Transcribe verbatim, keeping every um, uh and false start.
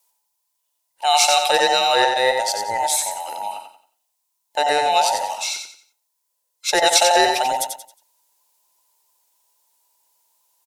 Naszą tyle z Wtedy masz. Przyjaciele,